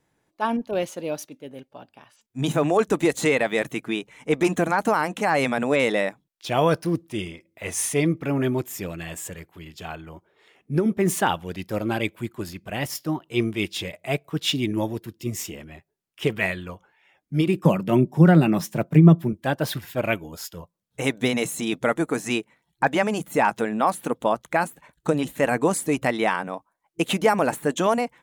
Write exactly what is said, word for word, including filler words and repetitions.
Tanto essere ospite del podcast. Mi fa molto piacere averti qui e bentornato anche a Emanuele. Ciao a tutti, è sempre un'emozione essere qui, Giallo. Non pensavo di tornare qui così presto e invece eccoci di nuovo tutti insieme. Che bello! Mi ricordo ancora la nostra prima puntata sul Ferragosto. Ebbene sì, proprio così. Abbiamo iniziato il nostro podcast con il Ferragosto italiano e chiudiamo la stagione